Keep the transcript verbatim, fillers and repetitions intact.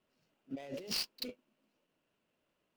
Majestic